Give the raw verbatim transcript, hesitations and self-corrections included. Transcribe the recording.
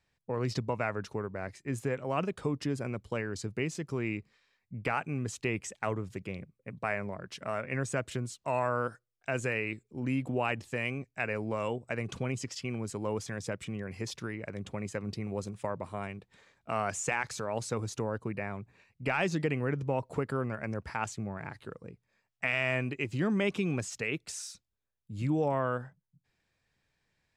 or at least above average quarterbacks, is that a lot of the coaches and the players have basically gotten mistakes out of the game by and large. Uh, interceptions are, as a league-wide thing, at a low. I think twenty sixteen was the lowest interception year in history. I think twenty seventeen wasn't far behind. Uh, sacks are also historically down. Guys are getting rid of the ball quicker and they're, and they're passing more accurately. And if you're making mistakes, you are